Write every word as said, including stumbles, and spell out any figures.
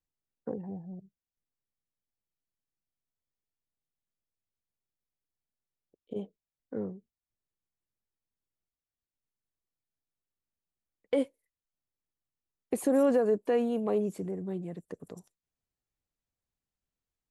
はいはいはい。え、うん。え、えそれをじゃあ絶対に毎日寝る前にやるってこと？